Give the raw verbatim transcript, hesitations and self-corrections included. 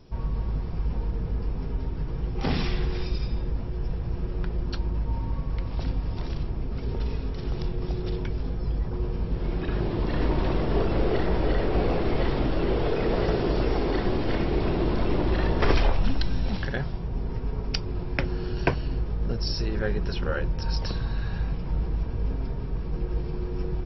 Let's see if I get this right. Just